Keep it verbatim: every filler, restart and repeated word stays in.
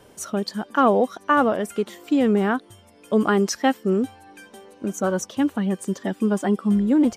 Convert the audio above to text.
heute auch, aber es geht vielmehr um ein Treffen, und zwar das Kämpferherzen-Treffen, was ein Community